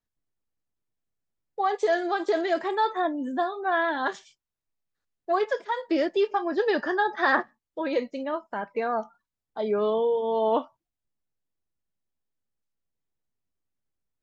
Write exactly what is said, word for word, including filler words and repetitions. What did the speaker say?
完全完全没有看到他，你知道吗？我一直看别的地方，我就没有看到他，我眼睛要傻掉了。哎呦，